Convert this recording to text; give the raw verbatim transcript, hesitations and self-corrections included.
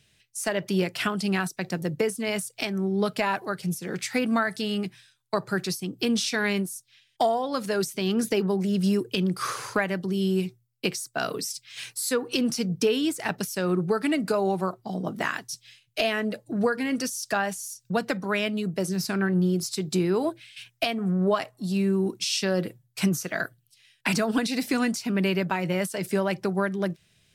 set up the accounting aspect of the business, and look at or consider trademarking or purchasing insurance. All of those things, they will leave you incredibly exposed. So in today's episode, we're going to go over all of that. And we're going to discuss what the brand new business owner needs to do and what you should consider. I don't want you to feel intimidated by this. I feel like the word